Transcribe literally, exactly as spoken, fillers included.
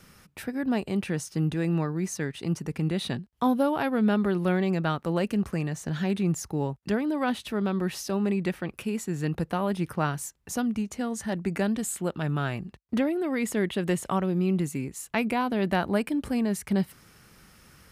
triggered my interest in doing more research into the condition. Although I remember learning about the lichen planus in hygiene school, during the rush to remember so many different cases in pathology class, some details had begun to slip my mind. During the research of this autoimmune disease, I gathered that lichen planus can affect